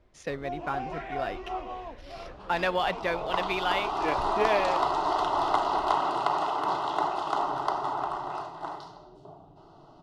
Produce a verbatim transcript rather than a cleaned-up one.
So many fans would be like, I know what I don't want to be like. Yeah. yeah.